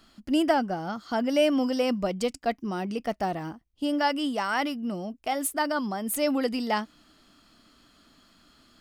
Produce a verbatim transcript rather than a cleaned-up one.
ಕಂಪನಿದಾಗ ಹಗಲೇಮುಗಲೇ budget cut ಮಾಡ್ಲಿಕತ್ತಾರ ಹಿಂಗಾಗಿ ಯಾರಿಗ್ನೂ ಕೆಲ್ಸದಾಗ ಮನ್ಸೇ ಉಳದಿಲ್ಲಾ.